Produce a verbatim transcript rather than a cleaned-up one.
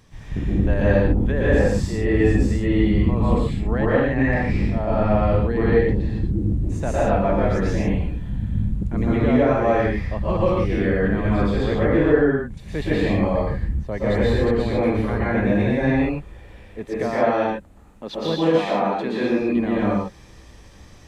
that this is the most redneck uh, rigged setup I've ever seen. I mean, you got like a hook here, you know, it's just a regular fishing hook. So I guess this is going for kind of anything. It's got a split shot, which isn't, you know,